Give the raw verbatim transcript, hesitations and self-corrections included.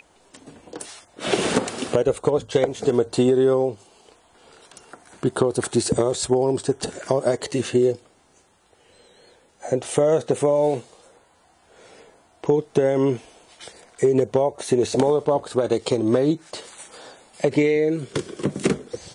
But of course change the material because of these earthworms that are active here. And first of all, put them in a box, in a smaller box where they can mate again.